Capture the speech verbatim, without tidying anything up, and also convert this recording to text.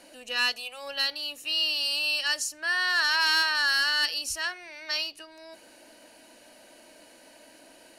تجادلونني في أسماء سميتم